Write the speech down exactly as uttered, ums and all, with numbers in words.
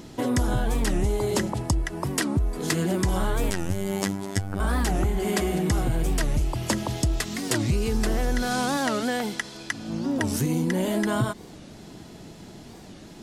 Vinena